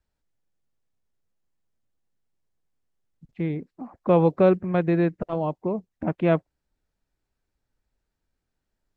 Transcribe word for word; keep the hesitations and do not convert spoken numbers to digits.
जी, आपका विकल्प मैं दे देता हूँ आपको, ताकि आप